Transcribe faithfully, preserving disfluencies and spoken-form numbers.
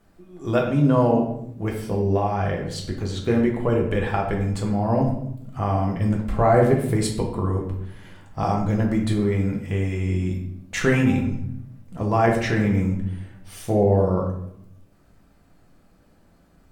let me know with the lives, because there's going to be quite a bit happening tomorrow. Um, in the private Facebook group, I'm going to be doing a training, a live training for